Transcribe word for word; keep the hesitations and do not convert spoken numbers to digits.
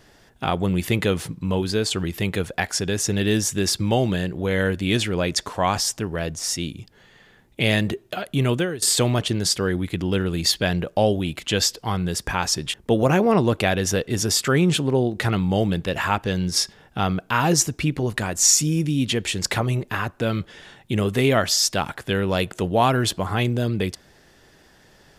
uh, when we think of Moses or we think of Exodus, and it is this moment where the Israelites cross the Red Sea. And, uh, you know, there is so much in this story we could literally spend all week just on this passage. But what I want to look at is a, is a strange little kind of moment that happens um, as the people of God see the Egyptians coming at them. You know, they are stuck. They're like the waters behind them. They